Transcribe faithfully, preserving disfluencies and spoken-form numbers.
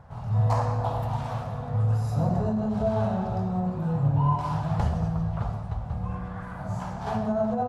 Something about